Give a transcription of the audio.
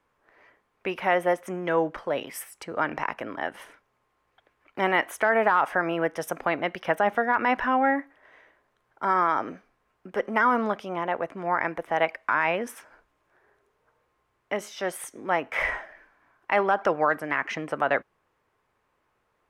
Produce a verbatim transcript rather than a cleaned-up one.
because it's no place to unpack and live. And it started out for me with disappointment because I forgot my power. Um, but now I'm looking at it with more empathetic eyes. It's just like I let the words and actions of other